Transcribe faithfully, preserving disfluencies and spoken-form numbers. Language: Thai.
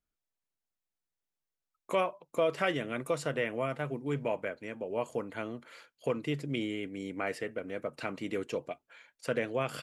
ก็ก็ถ้าอย่างนั้นก็แสดงว่าถ้าคุณอุ้ยบอกแบบเนี้ยบอกว่าคนทั้งคนที่มีมี mindset แบบเนี้ยแบบทำทีเดียวจบอะแสดงว่า